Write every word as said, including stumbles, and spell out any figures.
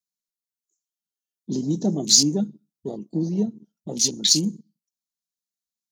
Limita amb Alzira, l'Alcúdia, Algemesí.